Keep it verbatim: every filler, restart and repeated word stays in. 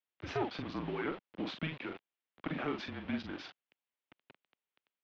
This helps him as a lawyer or speaker, but it hurts him in business.